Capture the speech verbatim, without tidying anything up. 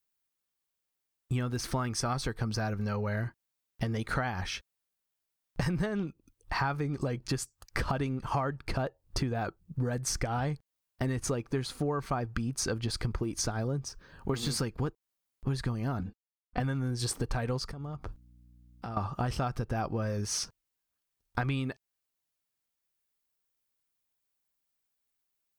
you know, this flying saucer comes out of nowhere and they crash. And then having like just cutting hard cut to that red sky, and it's like there's four or five beats of just complete silence where it's mm-hmm. just like, what what is going on? And then there's just the titles come up. Oh, I thought that that was, I mean,